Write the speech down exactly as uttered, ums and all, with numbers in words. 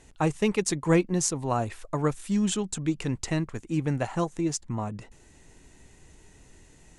I think it's a greatness of life, a refusal to be content with even the healthiest mud.